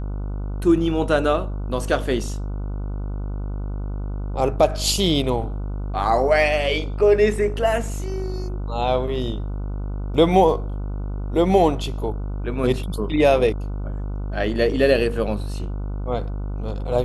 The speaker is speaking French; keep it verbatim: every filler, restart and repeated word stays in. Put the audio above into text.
Tony Montana dans Scarface. Al Pacino. Ah ouais, il connaît ses classiques. Ah oui. Le, Mo- le Monchico. Le Et tout ce Monchico. qu'il y a avec. Ouais. Ah, il a, il a les références aussi. Ouais. Ouais. À la